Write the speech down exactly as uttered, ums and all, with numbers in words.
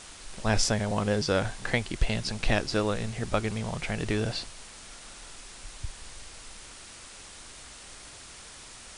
Last thing I want is uh, Cranky Pants and Catzilla in here bugging me while I'm trying to do this.